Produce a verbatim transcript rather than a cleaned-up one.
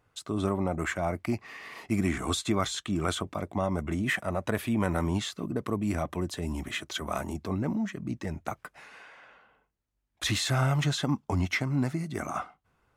to zrovna do Šárky, i když hostivařský lesopark máme blíž a natrefíme na místo, kde probíhá policejní vyšetřování. To nemůže být jen tak. Přísahám, že jsem o ničem nevěděla.